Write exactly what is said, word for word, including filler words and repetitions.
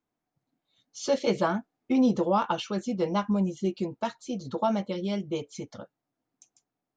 Ce faisant, Unidroit a choisi de n'harmoniser qu'une partie du droit matériel des titres.